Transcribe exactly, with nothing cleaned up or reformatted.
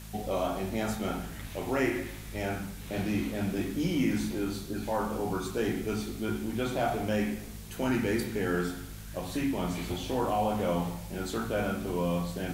uh, enhancement of rate, and and the and the ease is is hard to overstate. This we just have to make twenty base pairs of sequences, a short oligo, and insert that into a standard